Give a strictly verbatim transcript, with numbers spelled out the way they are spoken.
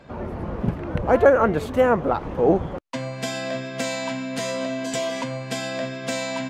I don't understand Blackpool.